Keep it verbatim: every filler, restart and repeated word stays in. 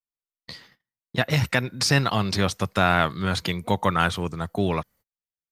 Ja ehkä sen ansiosta tämä myöskin kokonaisuutena kuulostaa